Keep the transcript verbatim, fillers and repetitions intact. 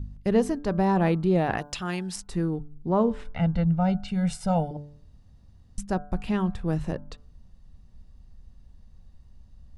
It isn't a bad idea at times to loaf and invite your soul, step account with it.